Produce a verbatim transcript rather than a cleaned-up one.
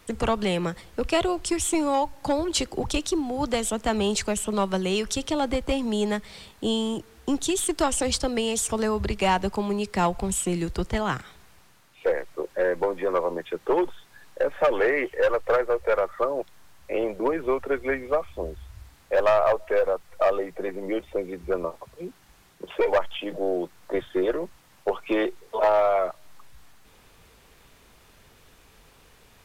de problema. Eu quero que o senhor conte o que que muda exatamente com essa nova lei, o que que ela determina, em, em que situações também a escola é obrigada a comunicar ao Conselho Tutelar. Certo. É, bom dia novamente a todos. Essa lei, ela traz alteração em duas outras legislações. Ela altera a Lei treze mil oitocentos e dezenove, no seu artigo terceiro, porque ela